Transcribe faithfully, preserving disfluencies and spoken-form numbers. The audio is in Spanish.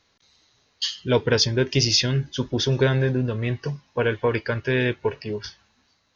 La operación de adquisición supuso un gran endeudamiento para el fabricante de deportivos.